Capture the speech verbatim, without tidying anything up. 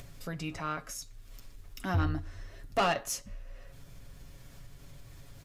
for detox. Um, but